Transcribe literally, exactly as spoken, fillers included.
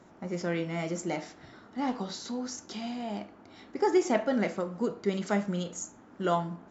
I say sorry then I just left then I got so scared because this happened like for a good twenty five minutes long